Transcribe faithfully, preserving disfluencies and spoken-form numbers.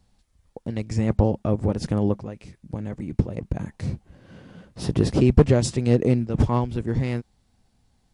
an example of what it's going to look like whenever you play it back. So just keep adjusting it in the palms of your hands.